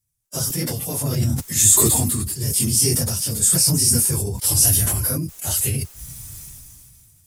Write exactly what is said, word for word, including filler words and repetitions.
Partez pour trois fois rien. Jusqu'au trente août, la Tunisie est à partir de soixante-dix-neuf euros. Transavia point com, partez.